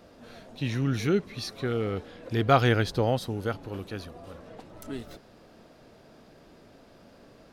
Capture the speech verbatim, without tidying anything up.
qui joue le jeu puisque les bars et restaurants sont ouverts pour l'occasion. Voilà. Oui.